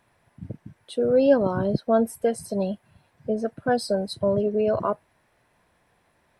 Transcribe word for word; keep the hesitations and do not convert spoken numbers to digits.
To realize one's destiny is a person's only real objective.